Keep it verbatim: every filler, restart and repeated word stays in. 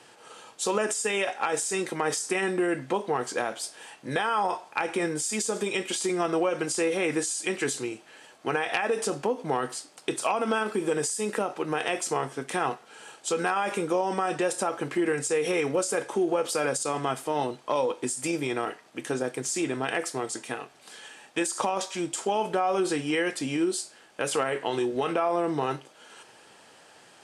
So let's say I sync my standard bookmarks apps. Now I can see something interesting on the web and say, hey, this interests me. When I add it to bookmarks, it's automatically going to sync up with my Xmarks account. So now I can go on my desktop computer and say, hey, what's that cool website I saw on my phone? Oh, it's DeviantArt, because I can see it in my Xmarks account. This costs you twelve dollars a year to use. That's right, only one dollar a month.